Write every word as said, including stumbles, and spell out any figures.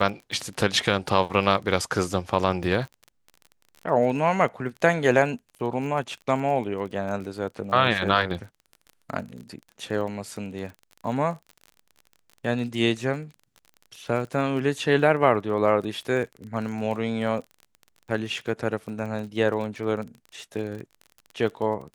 Ben işte Talisca'nın tavrına biraz kızdım falan diye. Ya o normal kulüpten gelen zorunlu açıklama oluyor o genelde zaten öyle Aynen aynen. şeylerde. Hani şey olmasın diye. Ama yani diyeceğim zaten öyle şeyler var diyorlardı işte hani Mourinho Talisca tarafından hani diğer oyuncuların işte Dzeko